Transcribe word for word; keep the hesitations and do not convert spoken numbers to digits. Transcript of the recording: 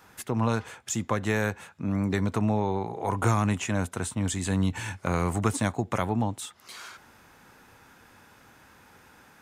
V tomhle případě, dejme tomu, orgány činné v trestním řízení vůbec nějakou pravomoc?